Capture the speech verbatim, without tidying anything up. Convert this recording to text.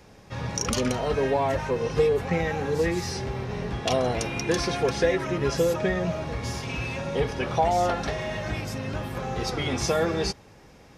And then the other wire for the hood pin release. Uh, this is for safety, this hood pin. If the car is being serviced,